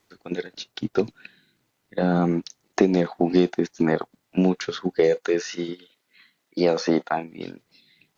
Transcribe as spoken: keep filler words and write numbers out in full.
cuando era chiquito era mm, tener juguetes, tener muchos juguetes y, y así también.